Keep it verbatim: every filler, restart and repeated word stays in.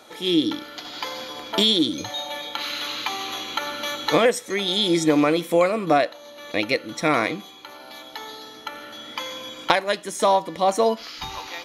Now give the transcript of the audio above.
P. E. Well, there's three E's, no money for them, but I get the time. I'd like to solve the puzzle. Okay.